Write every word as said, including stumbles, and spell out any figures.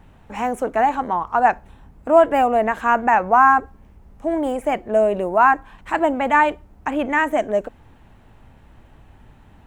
แพงสุดก็ได้ค่ะหมอเอาแบบรวดเร็วเลยนะคะแบบว่าพรุ่งนี้เสร็จเลยหรือว่าถ้าเป็นไปได้อาทิตย์หน้าเสร็จเลย